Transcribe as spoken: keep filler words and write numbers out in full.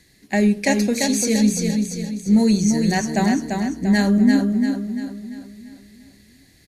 a eu quatre fils érudits, Moïse, Nathan, Naoum,